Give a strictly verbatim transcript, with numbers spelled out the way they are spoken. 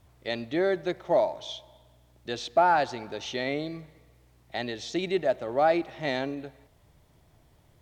endured the cross, despising the shame, and is seated at the right hand